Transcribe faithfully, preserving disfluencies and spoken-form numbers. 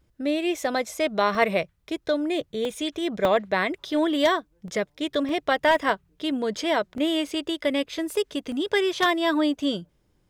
मेरी समझ से बाहर है कि तुमने ए.सी.टी. ब्रॉडबैंड क्यों लिया जबकि तुम्हें पता था कि मुझे अपने ए.सी.टी. कनेक्शन से कितनी परेशानियाँ हुई थीं।